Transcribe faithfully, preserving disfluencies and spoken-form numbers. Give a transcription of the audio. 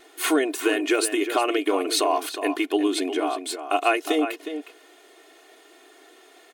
different than just the economy going soft and people losing jobs. I think